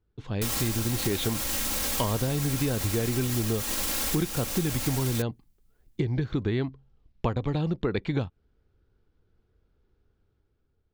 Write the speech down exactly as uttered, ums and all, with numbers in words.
File ചെയ്തതിനു ശേഷം ആദായനികുതി അധികാരികളിൽ നിന്ന് ഒരു കത്ത് ലഭിക്കുമ്പോഴെല്ലാം എന്റെ ഹൃദയം പടപടാന്ന് പിടയ്ക്കുക.